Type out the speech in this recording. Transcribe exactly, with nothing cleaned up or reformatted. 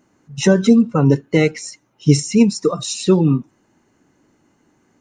Judging from the text, he seems to assume